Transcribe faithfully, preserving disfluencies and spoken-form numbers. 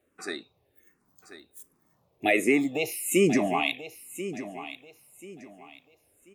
Sei. Sei. Mas ele decide Mas online. Ele decide Mas online. Ele decide online.